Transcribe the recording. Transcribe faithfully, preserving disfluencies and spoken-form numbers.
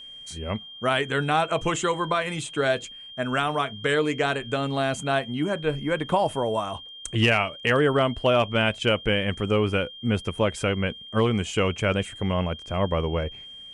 Yeah. Right? They're not a pushover by any stretch, and Round Rock barely got it done last night, and you had to you had to call for a while. Yeah, area round playoff matchup, and for those that missed the flex segment early in the show, Chad, thanks for coming on Light the Tower, by the way.